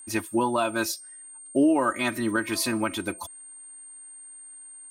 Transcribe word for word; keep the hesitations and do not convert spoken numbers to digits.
if Will Levis or Anthony Richardson went to the